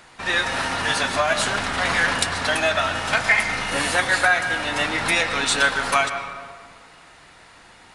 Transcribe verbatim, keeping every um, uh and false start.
There's a flasher right here. Just turn that on. Okay. And you have your backing, and then your vehicle, you should have your flash.